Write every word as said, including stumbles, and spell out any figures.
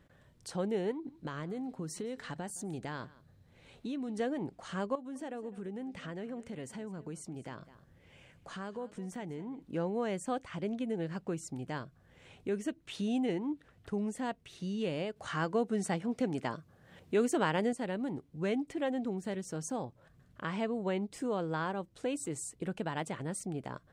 저는 많은 곳을 가봤습니다. 이 문장은 과거 분사라고 부르는 단어 형태를 사용하고 있습니다. 과거 분사는 영어에서 다른 기능을 갖고 있습니다. 여기서 be는 동사 be의 과거 분사 형태입니다. 여기서 말하는 사람은 went라는 동사를 써서 I have went to a lot of places 이렇게 말하지 않았습니다.